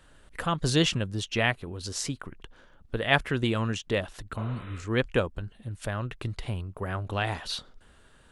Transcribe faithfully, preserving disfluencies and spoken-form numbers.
The composition of this jacket was a secret, but after the owner's death, the garment was ripped open and found to contain ground glass.